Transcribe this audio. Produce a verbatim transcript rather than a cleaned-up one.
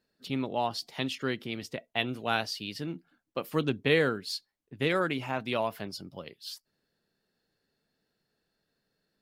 team that lost ten straight games to end last season. But for the Bears, they already have the offense in place.